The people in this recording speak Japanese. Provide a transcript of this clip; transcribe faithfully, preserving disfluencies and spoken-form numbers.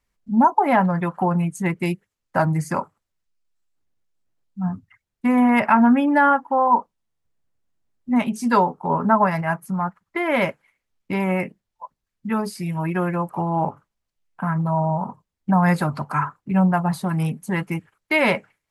名古屋の旅行に連れて行ったんですよ。はい。で、あの、みんな、こう、ね、一度、こう、名古屋に集まって、で、両親をいろいろ、こう、あの、名古屋城とか、いろんな場所に連れて行って、